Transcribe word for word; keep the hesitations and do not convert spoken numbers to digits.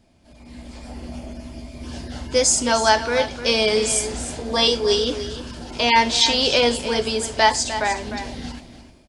This snow leopard is Laylee, and she is Libby's best friend.